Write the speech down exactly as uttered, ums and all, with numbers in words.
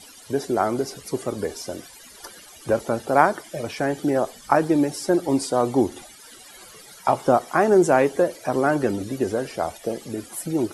des Landes zu verbessern. Der Vertrag erscheint mir angemessen und sehr gut. Auf der einen Seite erlangen die Gesellschaften Beziehung